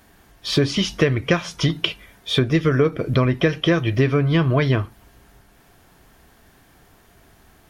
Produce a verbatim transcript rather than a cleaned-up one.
Ce système karstique se développe dans les calcaires du Dévonien moyen.